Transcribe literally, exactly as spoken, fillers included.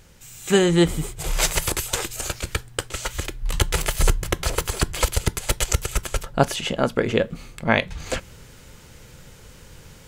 That's shit. That's pretty shit. Right.